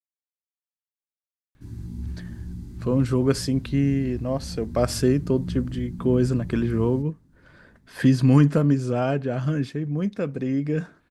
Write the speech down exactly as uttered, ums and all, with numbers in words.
Foi um jogo assim que, nossa, eu passei todo tipo de coisa naquele jogo. Fiz muita amizade, arranjei muita briga.